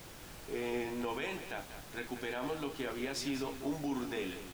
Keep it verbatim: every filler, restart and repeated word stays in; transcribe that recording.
noventa recuperamos lo que había sido un burdel.